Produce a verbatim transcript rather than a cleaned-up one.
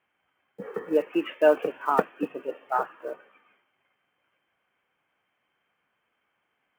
Yes, each felt his heart beat a bit faster.